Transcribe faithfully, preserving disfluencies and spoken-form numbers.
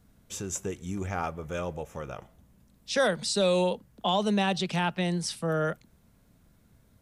that you have available for them. Sure. So all the magic happens for